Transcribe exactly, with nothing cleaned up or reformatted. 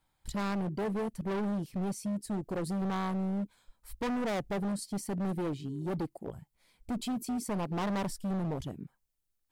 Přáno devět dlouhých měsíců k rozjímání v ponuré pevnosti sedmi věží Jedikule, tyčící se nad Marmarským mořem.